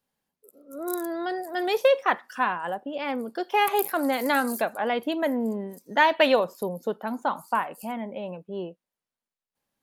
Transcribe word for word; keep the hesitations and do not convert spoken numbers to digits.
อืม มัน มันไม่ใช่ขัดขาแล้วพี่แอน มันก็แค่ให้คำแนะนำกับอะไรที่มันได้ประโยชน์สูงสุดทั้ง สอง ฝ่ายแค่นั้นเองอะพี่